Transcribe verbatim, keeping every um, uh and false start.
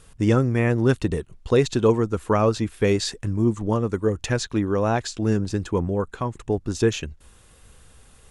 The young man lifted it, placed it over the frowsy face, and moved one of the grotesquely relaxed limbs into a more comfortable position.